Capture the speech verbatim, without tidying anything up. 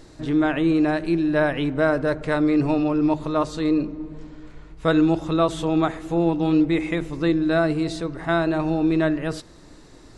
أجمعين إلا عبادك منهم المخلصين، فالمخلص محفوظ بحفظ الله سبحانه من العصمة